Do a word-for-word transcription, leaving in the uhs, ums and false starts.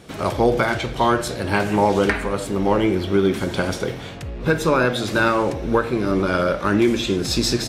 a whole batch of parts and had them all ready for us in the morning is really fantastic. Pencil Labs is now working on uh, our new machine, the C six